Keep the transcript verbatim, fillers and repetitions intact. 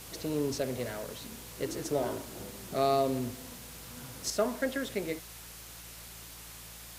sixteen, seventeen hours. It's, it's long. Um, some printers can get